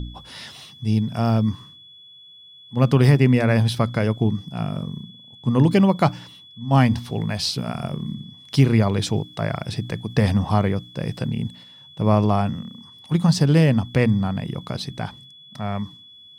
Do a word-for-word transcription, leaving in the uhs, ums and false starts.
Niin ähm, mulla tuli heti mieleen esimerkiksi vaikka joku, äh, kun on lukenut vaikka mindfulness-kirjallisuutta ja sitten kun tehnyt harjoitteita, niin tavallaan, olikohan se Leena Pennanen, joka sitä ähm,